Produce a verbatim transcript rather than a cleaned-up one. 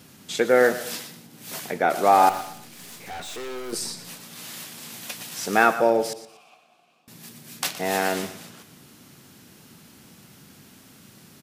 sugar. I got raw cashews, some apples, and